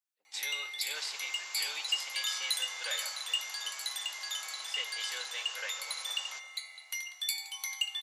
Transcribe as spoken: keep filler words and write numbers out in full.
じゅうシリーズじゅういちシリーズシーズンぐらいあってにせんにじゅうねんぐらいに終わったのかな。